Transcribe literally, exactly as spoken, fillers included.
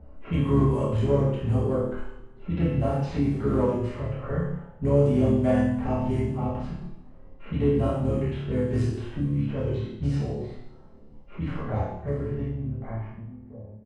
He grew absorbed in her work. He did not see the girl in front of her, nor the young man copying opposite. He did not notice their visits to each other's easels. He forgot everything in the passion he felt.